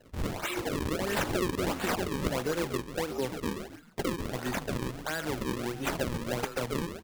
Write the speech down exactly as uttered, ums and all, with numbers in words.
مادر دکتر گفت حدیث هر زندگی